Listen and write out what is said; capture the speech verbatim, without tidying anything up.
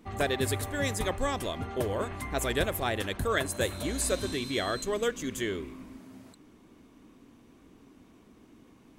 that it is experiencing a problem or has identified an occurrence that you set the D V R to alert you to.